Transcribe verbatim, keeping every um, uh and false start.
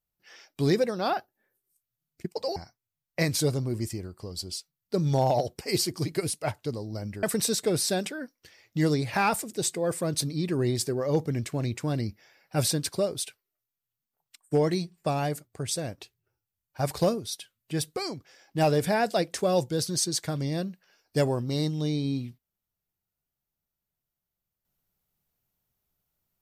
Believe it or not, people don't. And so the movie theater closes. The mall basically goes back to the lender. San Francisco Center, nearly half of the storefronts and eateries that were open in twenty twenty have since closed. forty-five percent have closed. Just boom. Now they've had like twelve businesses come in that were mainly